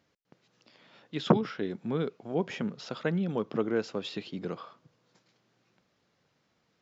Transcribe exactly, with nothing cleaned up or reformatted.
И слушай, мы, в общем, сохраним мой прогресс во всех играх.